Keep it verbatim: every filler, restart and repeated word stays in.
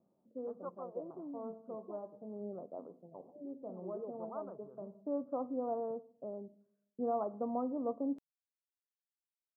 And so for anything you so brought to me like every single week and working with like different spiritual healers, and you know like the more you look into